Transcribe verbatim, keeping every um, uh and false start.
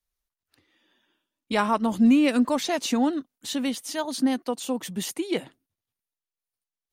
Hja hat noch nea in korset sjoen, se wist sels net dat soks bestie.